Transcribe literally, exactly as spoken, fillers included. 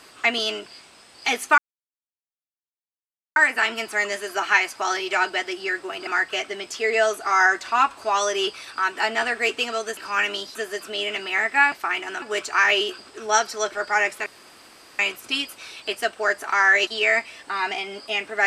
I mean, as far as I'm concerned, this is the highest quality dog bed that you're going to market. The materials are top quality. Um, another great thing about this economy is it's made in America. I find on them, which I love to look for products that are in the United States. It supports our here um, and, and provides